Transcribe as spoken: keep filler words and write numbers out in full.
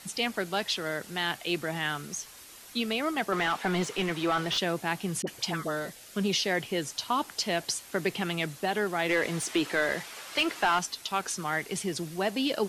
Stanford lecturer Matt Abrahams. You may remember Matt from his interview on the show back in September, when he shared his top tips for becoming a better writer and speaker. Think Fast, Talk Smart is his Webby